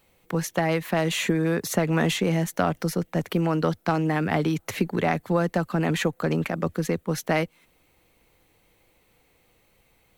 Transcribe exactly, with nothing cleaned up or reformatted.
osztály felső szegmenséhez tartozott, tehát kimondottan nem elit figurák voltak, hanem sokkal inkább a középosztály